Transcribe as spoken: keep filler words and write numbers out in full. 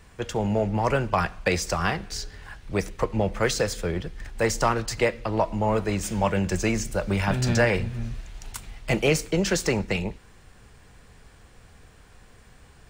to a more modern-based diet with pr more processed food, they started to get a lot more of these modern diseases that we have mm-hmm, today. Mm-hmm. An interesting thing